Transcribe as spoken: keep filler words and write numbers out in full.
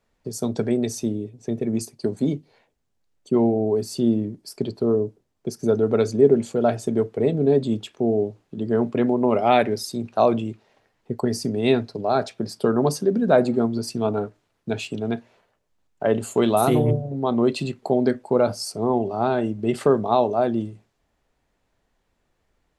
questão também nesse, nessa entrevista que eu vi, que o, esse escritor, pesquisador brasileiro, ele foi lá receber o prêmio, né, de, tipo, ele ganhou um prêmio honorário, assim, tal, de reconhecimento lá, tipo, ele se tornou uma celebridade, digamos assim, lá na, na China, né? Aí ele foi lá Sim. numa noite de condecoração lá, e bem formal lá, ele